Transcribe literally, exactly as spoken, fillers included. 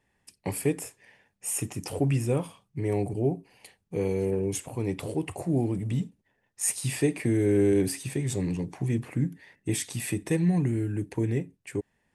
En fait, c'était trop bizarre, mais en gros, euh, je prenais trop de coups au rugby, ce qui fait que, ce qui fait que j'en, j'en pouvais plus, et je kiffais tellement le, le poney, tu vois.